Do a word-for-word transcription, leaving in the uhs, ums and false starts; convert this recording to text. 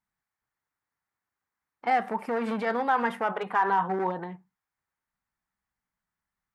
É, porque hoje em dia não dá mais pra brincar na rua, né?